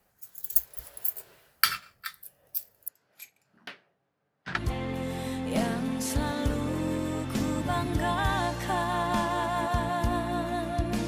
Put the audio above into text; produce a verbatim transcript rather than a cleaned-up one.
Yang selalu ku banggakan.